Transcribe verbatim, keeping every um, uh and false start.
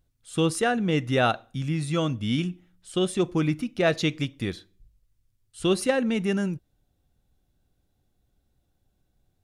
Sosyal medya illüzyon değil, sosyopolitik gerçekliktir. Sosyal medyanın